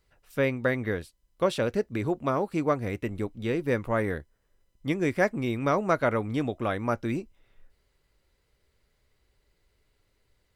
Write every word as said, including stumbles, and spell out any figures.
Fang Bangers có sở thích bị hút máu khi quan hệ tình dục với vampire. Những người khác nghiện máu ma cà rồng như một loại ma túy.